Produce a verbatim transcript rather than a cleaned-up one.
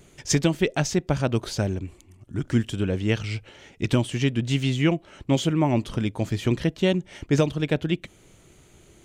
C'est un fait assez paradoxal. Le culte de la Vierge est un sujet de division non seulement entre les confessions chrétiennes, mais entre les catholiques